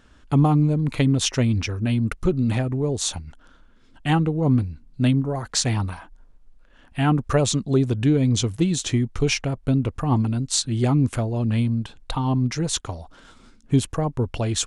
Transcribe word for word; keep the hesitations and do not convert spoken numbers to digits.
Among them came a stranger named Pudd'nhead Wilson, and a woman named Roxana, and presently the doings of these two pushed up into prominence a young fellow named Tom Driscoll, whose proper place